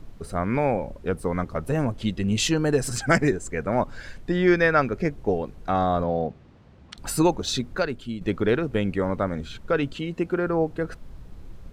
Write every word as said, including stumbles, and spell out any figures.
さんのやつをなんか全話聞いてに週目ですじゃないですけれどもっていうね、なんか結構あのすごくしっかり聞いてくれる、勉強のためにしっかり聞いてくれるお客